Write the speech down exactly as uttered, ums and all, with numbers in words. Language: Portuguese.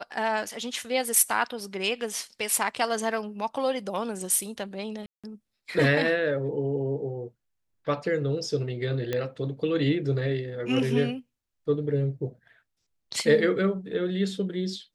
ah, a gente vê as estátuas gregas, pensar que elas eram mó coloridonas, assim, também, né? É, o, o, o Paternon, se eu não me engano, ele era todo colorido, né? E agora ele é Uhum, todo branco. É, sim. eu, eu, eu li sobre isso.